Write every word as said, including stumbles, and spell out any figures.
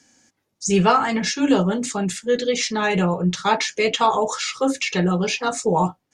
Sie war eine Schülerin von Friedrich Schneider und trat später auch schriftstellerisch hervor.